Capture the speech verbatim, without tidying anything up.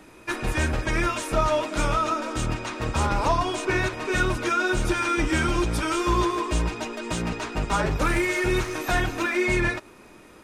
I plead